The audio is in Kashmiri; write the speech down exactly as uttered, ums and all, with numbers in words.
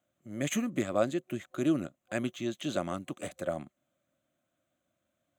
مےٚ چھنہٕ بیہوان ز تُہۍ کٔرو نہٕ امہ چیزٕچ ضمانتک احترام۔